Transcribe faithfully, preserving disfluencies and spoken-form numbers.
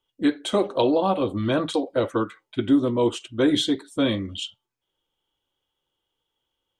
It took a lot of mental effort to do the most basic things.